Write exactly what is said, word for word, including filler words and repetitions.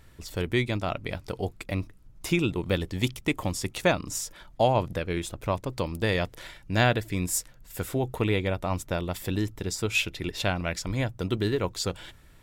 förebyggande arbete. Och en till då väldigt viktig konsekvens av det vi just har pratat om, det är att när det finns för få kollegor att anställa, för lite resurser till kärnverksamheten, då blir det också